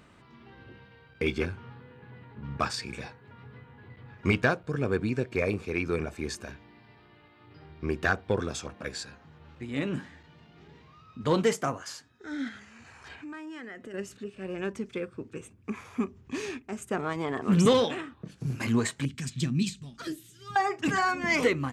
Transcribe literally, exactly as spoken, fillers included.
Ella vacila. Mitad por la bebida que ha ingerido en la fiesta, mitad por la sorpresa. Bien. ¿Dónde estabas? Ah, mañana te lo explicaré, no te preocupes. Hasta mañana, Marcela. ¡No! Me lo explicas ya mismo. ¡Suéltame! Te